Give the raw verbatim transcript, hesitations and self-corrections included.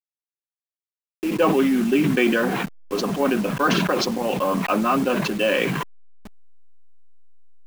C W Leadbeater was appointed the first principal of Ananda Today.